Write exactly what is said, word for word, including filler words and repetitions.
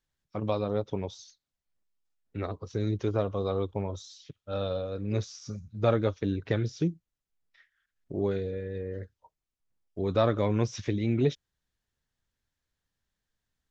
أربع درجات ونص. ناقص النيوتن أربع درجات ونص، آه نص درجة في الكيمستري، و... ودرجة ونص في الإنجليش.